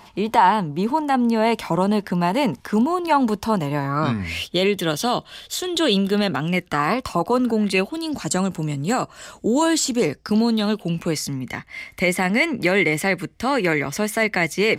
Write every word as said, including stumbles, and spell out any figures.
일단 미혼 남녀의 결혼을 금하는 금혼령부터 내려요. 음. 예를 들어서 순조 임금의 막내딸 덕원공주의 혼인 과정을 보면요. 오월 십일 금혼령을 공포했습니다. 대상은 열네 살부터 열여섯 살까지의